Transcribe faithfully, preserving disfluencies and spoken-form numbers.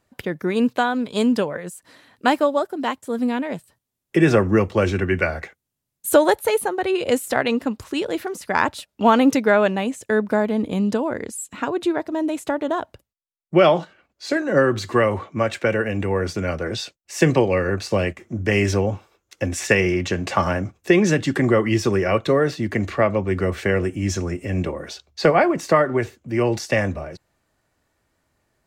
Your green thumb indoors. Michael, welcome back to Living on Earth. It is a real pleasure to be back. So let's say somebody is starting completely from scratch, wanting to grow a nice herb garden indoors. How would you recommend they start it up? Well, certain herbs grow much better indoors than others. Simple herbs like basil and sage and thyme, things that you can grow easily outdoors, you can probably grow fairly easily indoors. So I would start with the old standbys.